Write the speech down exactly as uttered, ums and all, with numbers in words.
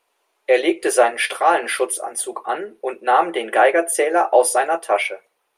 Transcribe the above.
Er legte seinen Strahlenschutzanzug an und nahm den Geigerzähler aus seiner Tasche.